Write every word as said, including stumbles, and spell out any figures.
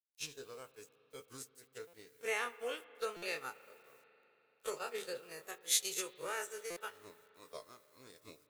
cincizeci de dolari pe plus de cheltuieli. Prea mult, domnule Marco. Probabil că dumneata câștigi o groază de bani. Nu, nu, doamnă, nu e mult.